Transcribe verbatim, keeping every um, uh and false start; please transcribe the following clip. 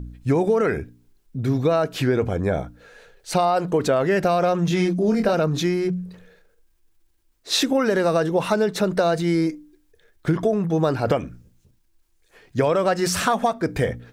요거를 누가 기회로 봤냐? 산골짜기에 다람쥐 우리 다람쥐 시골 내려가가지고 하늘 천따지 글 공부만 하던 여러 가지 사화 끝에